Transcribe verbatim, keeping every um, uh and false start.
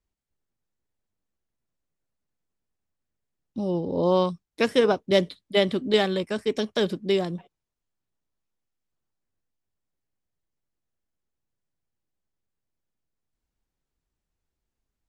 โหก็คือแบบเดือนเดือนทุกเดือนเลยก็คือต้องเติมทุกเดือน